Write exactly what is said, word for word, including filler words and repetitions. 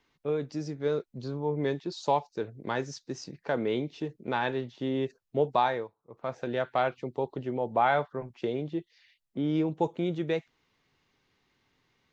Hã, desenvel desenvolvimento de software, mais especificamente na área de mobile. Eu faço ali a parte um pouco de mobile, front-end e um pouquinho de back